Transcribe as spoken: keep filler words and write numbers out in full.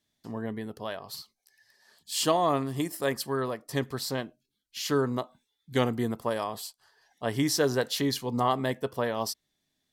and we're going to be in the playoffs. Sean, he thinks we're like ten percent sure not going to be in the playoffs. Like he says that Chiefs will not make the playoffs.